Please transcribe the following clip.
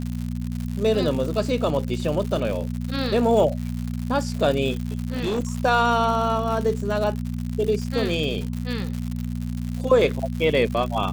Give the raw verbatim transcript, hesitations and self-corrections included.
詰めるの難しいかもって一瞬思ったのよ。うん、でも、確かに、インスタでつながってる人に、声かければ、